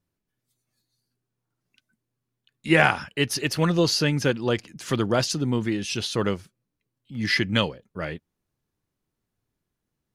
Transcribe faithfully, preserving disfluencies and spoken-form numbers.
Yeah, it's it's one of those things that, like, for the rest of the movie is just sort of, you should know it, right?